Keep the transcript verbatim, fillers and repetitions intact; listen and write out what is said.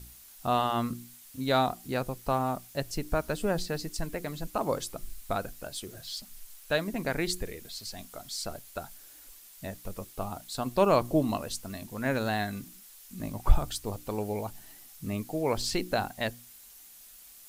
Um, ja ja tota, että siitä päättäisiin yhdessä ja sitten sen tekemisen tavoista päätettäisiin yhdessä. Tämä ei ole mitenkään ristiriidassa sen kanssa, että, että tota, se on todella kummallista niin kuin edelleen niin kuin kaksituhattaluvulla niin kuulla sitä, että